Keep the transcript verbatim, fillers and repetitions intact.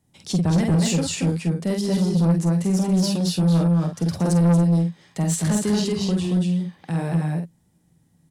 qui permet bien sûr que ta vision de boîte, tes ambitions sur tes trois années, ta stratégie de produit, euh,